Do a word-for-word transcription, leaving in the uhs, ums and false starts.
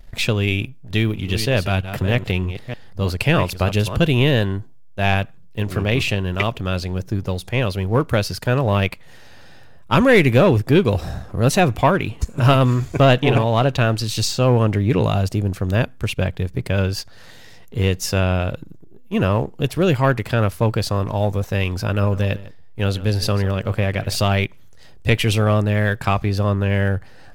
actually do what you just said by connecting those accounts, by just putting in that information and optimizing with through those panels. I mean, WordPress is kind of like, I'm ready to go with Google. Let's have a party. Um, but, you know, a lot of times it's just so underutilized even from that perspective, because it's, uh, you know, it's really hard to kind of focus on all the things. I know that, you know, as a business owner, you're like, okay, I got a site. Pictures are on there, copies on there.